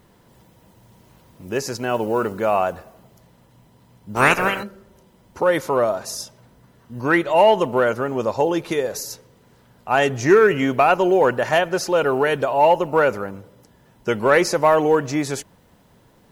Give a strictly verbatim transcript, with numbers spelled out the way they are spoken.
This is now the Word of God. Brethren, pray for us. Greet all the brethren with a holy kiss. I adjure you by the Lord to have this letter read to all the brethren. The grace of our Lord Jesus Christ